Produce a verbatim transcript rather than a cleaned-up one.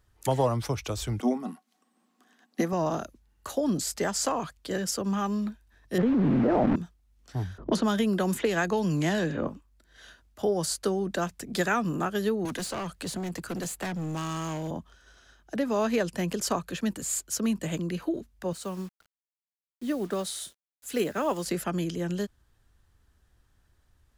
Vad var de första symptomen? Det var konstiga saker som han ringde om. Mm. Och som han ringde om flera gånger. Och påstod att grannar gjorde saker som inte kunde stämma. Och det var helt enkelt saker som inte, som inte hängde ihop. Och som gjorde oss, flera av oss i familjen,